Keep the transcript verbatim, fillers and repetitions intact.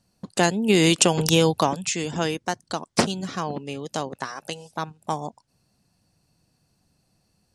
緊雨仲要趕住去北角天后廟道打乒乓波